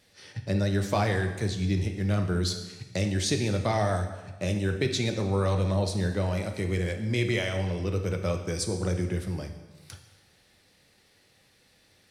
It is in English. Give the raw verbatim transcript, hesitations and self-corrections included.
and now you're fired because you didn't hit your numbers, and you're sitting in the bar and you're bitching at the world, and all of a sudden you're going, okay, wait a minute, maybe I own a little bit about this. What would I do differently?